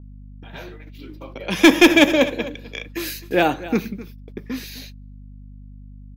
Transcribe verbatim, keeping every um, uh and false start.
I haven't read the book. Okay. Yeah. yeah.